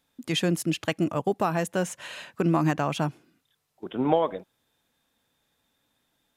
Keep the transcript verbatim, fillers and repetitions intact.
Die schönsten Strecken Europa heißt das. Guten Morgen, Herr Dauscher. Guten Morgen.